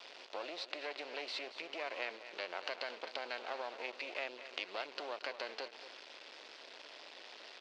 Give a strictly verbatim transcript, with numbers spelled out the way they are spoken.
Polis Diraja Malaysia P D R M dan Angkatan Pertahanan Awam A P M dibantu Angkatan Ter